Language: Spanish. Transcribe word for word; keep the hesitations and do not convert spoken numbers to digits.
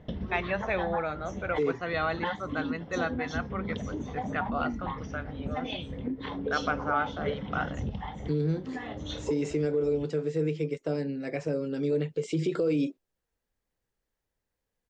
Caño seguro, ¿no? Pero Sí, pues había valido totalmente la pena porque pues te escapabas con tus amigos y la pasabas ahí, padre. ujú. Sí, sí, me acuerdo que muchas veces dije que estaba en la casa de un amigo en específico y